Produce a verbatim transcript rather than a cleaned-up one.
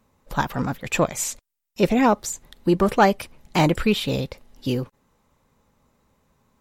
platform of your choice. If it helps, we both like and appreciate you.